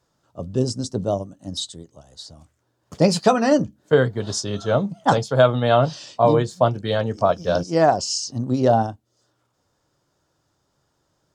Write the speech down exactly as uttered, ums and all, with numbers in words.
of business development and street life. So thanks for coming in. Very good to see you, Jim. Yeah. Thanks for having me on. Always fun to be on your podcast. Yes. And we, uh,